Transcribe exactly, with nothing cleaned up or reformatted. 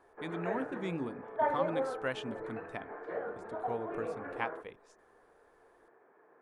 In the north of England, a common expression of contempt is to call a person cat-faced.